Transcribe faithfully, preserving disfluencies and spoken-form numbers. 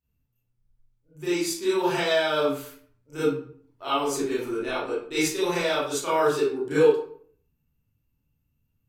they still have the, I don't say benefit of the doubt, but they still have the stars that were built